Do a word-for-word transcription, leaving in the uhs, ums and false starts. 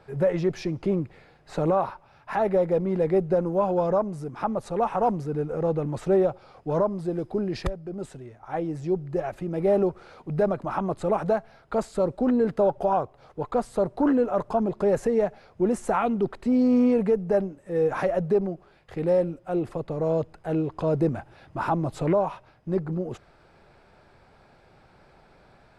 ده ايجيبشن كينج صلاح، حاجه جميله جدا. وهو رمز، محمد صلاح رمز للاراده المصريه ورمز لكل شاب مصري عايز يبدع في مجاله. قدامك محمد صلاح ده كسر كل التوقعات وكسر كل الارقام القياسيه، ولسه عنده كتير جدا هيقدمه خلال الفترات القادمه. محمد صلاح نجم